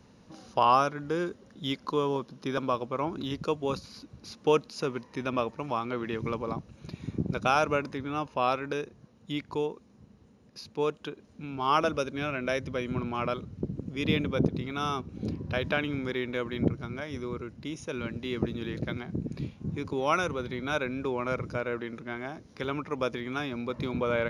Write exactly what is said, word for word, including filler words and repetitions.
ஃபார்டு ஈக்கோவை பற்றி தான் பார்க்க போகிறோம். ஈக்கோ போஸ் ஸ்போர்ட்ஸை பற்றி தான் பார்க்க போகிறோம். வாங்க வீடியோக்குள்ளே போகலாம். இந்த கார் பார்த்துக்கிட்டிங்கன்னா ஃபார்டு ஈக்கோ ஸ்போர்ட் மாடல் பார்த்துட்டிங்கன்னா ரெண்டாயிரத்தி பதிமூணு மாடல். வேரியண்ட் பார்த்துட்டிங்கன்னா டைட்டானியம் வேரியண்ட் அப்படின்னு இருக்காங்க. இது ஒரு டீசல் வண்டி அப்படின்னு சொல்லியிருக்காங்க. இதுக்கு ஓனர் பார்த்துட்டிங்கன்னா ரெண்டு ஓனர் இருக்கார் அப்படின்னு இருக்காங்க. கிலோமீட்டர் பார்த்துட்டிங்கன்னா எண்பத்தி ஒம்பதாயிரம்